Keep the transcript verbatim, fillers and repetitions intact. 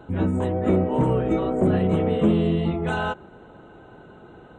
sempre foi nossa inimiga.